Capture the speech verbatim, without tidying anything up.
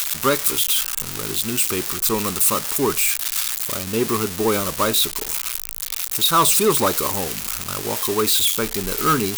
breakfast and read his newspaper thrown on the front porch by a neighborhood boy on a bicycle. His house feels like a home, and I walk away suspecting that Ernie